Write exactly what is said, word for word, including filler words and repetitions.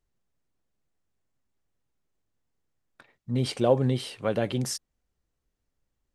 Nee, ich glaube nicht, weil da ging es